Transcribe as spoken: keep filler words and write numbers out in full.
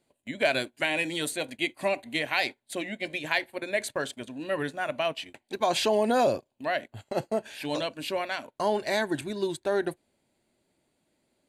You got to find it in yourself to get crunk, to get hype, so you can be hype for the next person. Because remember, it's not about you. It's about showing up. Right. Showing up and showing out. On average, we lose thirty to